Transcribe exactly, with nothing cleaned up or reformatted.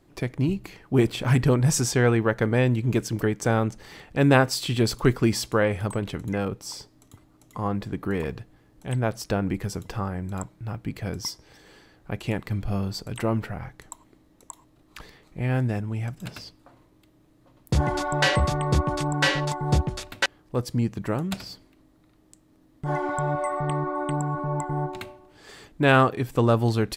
technique, which I don't necessarily recommend. You can get some great sounds, and that's to just quickly spray a bunch of notes onto the grid. And that's done because of time, not, not because I can't compose a drum track. And then we have this. Let's mute the drums. Now, if the levels are